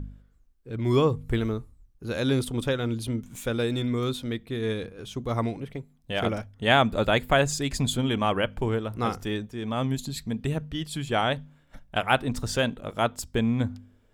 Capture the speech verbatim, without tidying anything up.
øh, mudret på en eller anden måde. Altså alle instrumentalerne ligesom falder ind i en måde, som ikke øh, er super harmonisk, ikke? Ja, og, ja, og der er ikke faktisk ikke sådan synderligt meget rap på heller. Nej. Altså det, det er meget mystisk, men det her beat, synes jeg, er ret interessant og ret spændende.